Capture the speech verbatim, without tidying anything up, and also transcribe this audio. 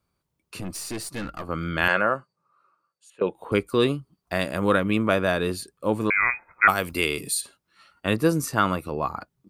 consistent of a manner so quickly. And, and what I mean by that is over the five days, and it doesn't sound like a lot,